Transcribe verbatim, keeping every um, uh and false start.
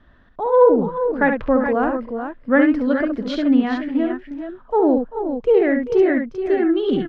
"Oh!" cried poor Gluck, running to look up the chimney after him. "Oh, dear, dear, dear me!